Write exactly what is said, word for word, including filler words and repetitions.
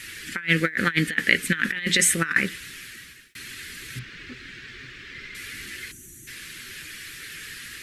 find where it lines up. It's not going to just slide.